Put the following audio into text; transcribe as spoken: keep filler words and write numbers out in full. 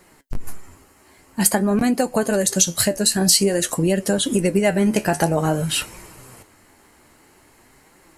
Hasta el momento cuatro de estos objetos han sido descubiertos y debidamente catalogados.